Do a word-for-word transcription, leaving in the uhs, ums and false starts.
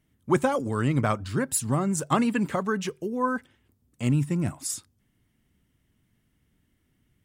without worrying about drips, runs, uneven coverage, or anything else.